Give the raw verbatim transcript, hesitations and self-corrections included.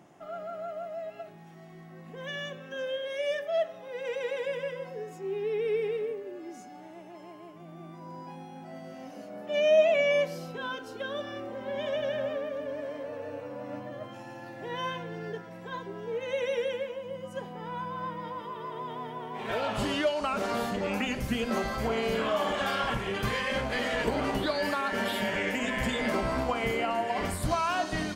In the whale, Jonah, he lived in the whale.